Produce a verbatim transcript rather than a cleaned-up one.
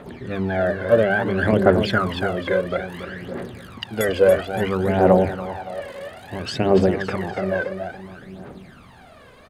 And their other, I mean, their helicopter sounds really good, but there's a, there's a rattle. And it sounds like it's coming from that.